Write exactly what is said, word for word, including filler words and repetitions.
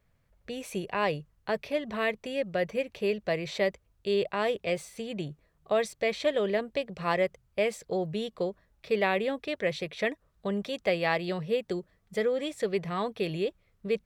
P C आई, अखिल भारतीय बधिर खेल परिषद ए आई एस सी डी और special Olympic Bharat S O B को खिलाड़ियों के प्रशिक्षण, उनकी तैयारियों हेतु जरूरी सुविधाओं के लिए वित्तीय